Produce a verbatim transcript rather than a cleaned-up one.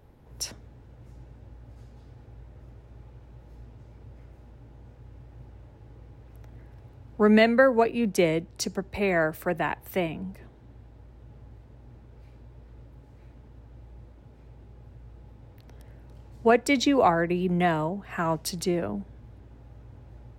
Remember what you did to prepare for that thing. What did you already know how to do?